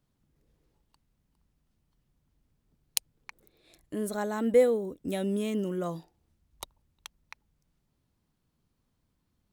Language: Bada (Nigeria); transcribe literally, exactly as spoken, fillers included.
Nzralambe o nyamienu lo.